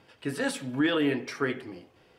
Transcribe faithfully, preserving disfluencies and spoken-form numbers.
because this really intrigued me.